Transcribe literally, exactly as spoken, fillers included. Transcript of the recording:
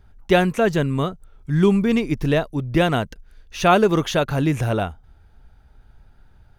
त्यांचा जन्म लुंबिनी इथल्या उद्यानात शालवृक्षाखाली झाला.